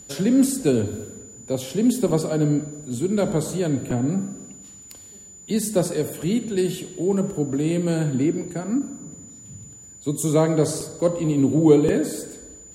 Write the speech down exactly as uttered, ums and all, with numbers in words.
Das Schlimmste, das Schlimmste, was einem Sünder passieren kann, ist, dass er friedlich ohne Probleme leben kann, sozusagen, dass Gott ihn in Ruhe lässt